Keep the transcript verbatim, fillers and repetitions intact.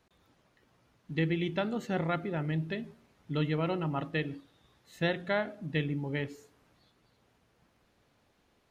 Debilitándose rápidamente, lo llevaron a Martel, cerca de Limoges.